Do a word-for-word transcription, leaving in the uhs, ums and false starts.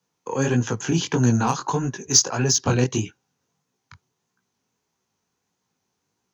euren Verpflichtungen nachkommt, ist alles Paletti.